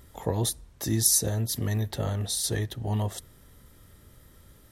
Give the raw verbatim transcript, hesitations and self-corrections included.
Crossed these sands many times, said one of